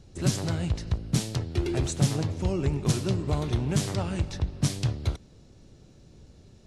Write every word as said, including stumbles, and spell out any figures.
Last night, I'm stumbling, falling all around in a fright.